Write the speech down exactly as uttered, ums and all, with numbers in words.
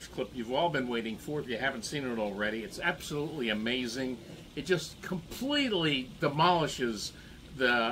clip you've all been waiting for if you haven't seen it already. It's absolutely amazing. It just completely demolishes the